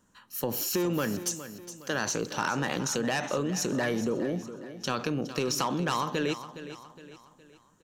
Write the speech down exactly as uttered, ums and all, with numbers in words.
Fulfillment tức là sự thỏa mãn, sự đáp ứng, sự đầy đủ cho cái mục tiêu sống đó, cái lý